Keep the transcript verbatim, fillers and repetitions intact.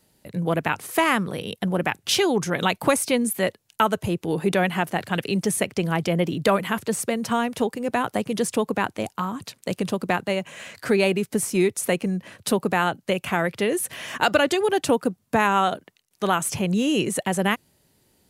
And what about family? And what about children? Like questions that other people who don't have that kind of intersecting identity don't have to spend time talking about. They can just talk about their art. They can talk about their creative pursuits. They can talk about their characters. Uh, but I do want to talk about the last ten years as an actor.